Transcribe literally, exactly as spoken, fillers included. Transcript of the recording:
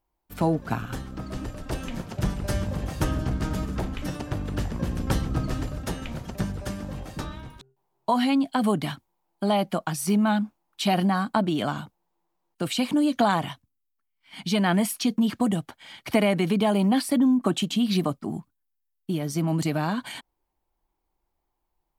fouká. Oheň a voda, léto a zima, černá a bílá. To všechno je Klára. Žena nesčetných podob, které by vydali na sedm kočičích životů. Je zimomřivá